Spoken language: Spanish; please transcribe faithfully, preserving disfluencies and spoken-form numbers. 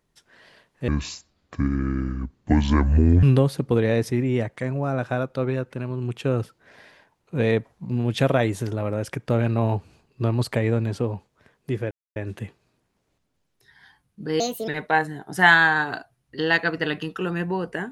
Este, pues de mundo, se podría decir, y acá en Guadalajara todavía tenemos muchos, eh, muchas raíces. La verdad es que todavía no, no hemos caído en eso diferente. Ve, sí me pasa. O sea, la capital aquí en Colombia es Bogotá.